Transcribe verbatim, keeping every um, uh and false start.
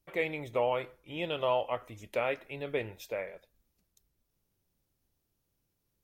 Keningsdei ien en al aktiviteit yn 'e binnenstêd.